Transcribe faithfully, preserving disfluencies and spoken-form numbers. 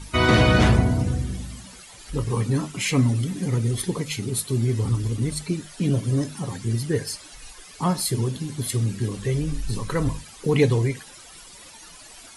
Доброго дня, шановні радіослухачі, у студії Богдан Рудницький і новини Радіо ес бе ес. А сьогодні у цьому бюлетені, зокрема, урядові